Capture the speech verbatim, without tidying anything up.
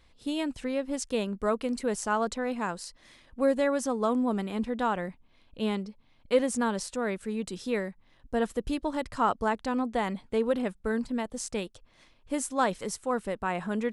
He and three of his gang broke into a solitary house where there was a lone woman and her daughter, and it is not a story for you to hear, but if the people had caught Black Donald then, they would have burned him at the stake. His life is forfeit by a hundred